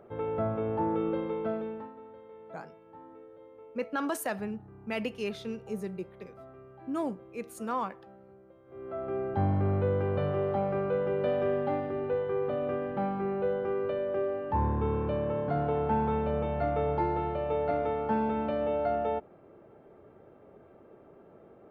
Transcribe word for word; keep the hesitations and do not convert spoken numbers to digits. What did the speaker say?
Done. Myth number seven, medication is addictive. No, it's not.